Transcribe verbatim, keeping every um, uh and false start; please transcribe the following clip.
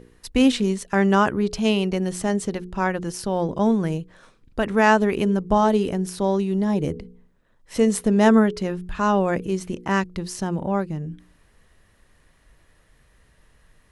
Species are not retained in the sensitive part of the soul only, but rather in the body and soul united, since the memorative power is the act of some organ.